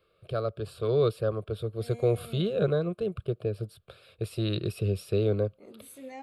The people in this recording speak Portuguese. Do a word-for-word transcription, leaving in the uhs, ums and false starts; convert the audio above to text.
aquela pessoa, se é uma pessoa que você confia, né, Uhum. não tem por que ter essa dis esse esse receio, né. Senão